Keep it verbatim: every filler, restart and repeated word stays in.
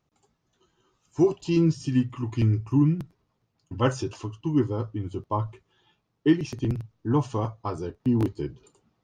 Fourteen silly-looking clowns valtzed together in the park, eliciting laughter as they pirouetted.